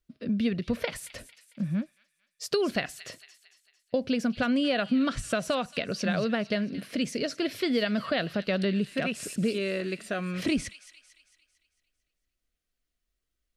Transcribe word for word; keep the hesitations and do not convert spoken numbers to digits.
bjudit på fest. Mm. Stor fest. Och liksom planerat massa saker och sådär. Och verkligen frisk. Jag skulle fira mig själv för att jag hade lyckats. Frisk, bli liksom... Frisk.